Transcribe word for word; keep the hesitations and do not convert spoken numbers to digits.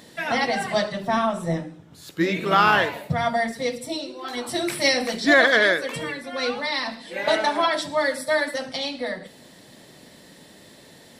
That is what defiles them. Speak life. Proverbs fifteen, one and two says, the gentle answer turns away wrath, but the harsh word stirs up anger.